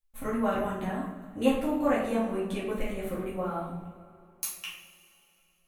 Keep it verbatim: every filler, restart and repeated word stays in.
Bũrũri wa Rwanda nĩatongoragia mũingĩ gũtheria bũrũri wao.